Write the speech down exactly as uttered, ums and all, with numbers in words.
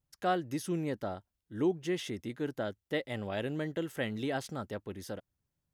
काल दिसून येता, लोक जे शेती करतात ते एनवायरमँटल फ्रँडली आसना त्या परिसरांत.